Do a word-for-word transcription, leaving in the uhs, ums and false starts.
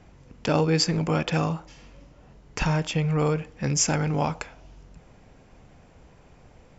Dalway Singapore Hotel, Tah Ching Road and Simon Walk.